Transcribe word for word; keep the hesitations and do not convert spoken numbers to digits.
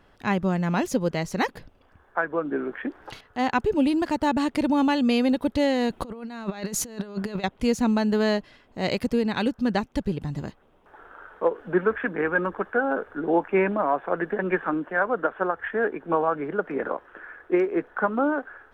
ආයිබෝන් අමල්, සුබ උදෑසනක්. ආයිබෝන් දිල්ලක්ෂි. අපි මුලින්ම කතා බහ කරමු අමල්, මේ වෙනකොට කොරෝනා වෛරස් රෝග ව්‍යාප්තිය සම්බන්ධව එකතු වෙන අලුත්ම දත්ත පිළිබඳව. ඔව් දිල්ලක්ෂි, මේ වෙනකොට ලෝකයේම ආසාදිතයන්ගේ සංඛ්‍යාව දසලක්ෂය ඉක්මවා ගිහිල්ලා තියෙනවා. ඒ එක්කම